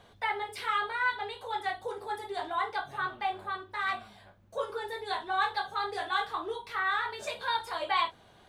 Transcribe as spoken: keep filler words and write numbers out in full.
แต่มันช้ามากมันไม่ควรจะคุณควรจะเดือดร้อนกับความเป็นความตายคุณควรจะเดือดร้อนกับความเดือดร้อนของลูกค้าไม่ใช่เพิกเฉยแบบ